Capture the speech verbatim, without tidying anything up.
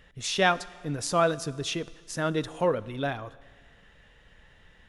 His shout in the silence of the ship sounded horribly loud.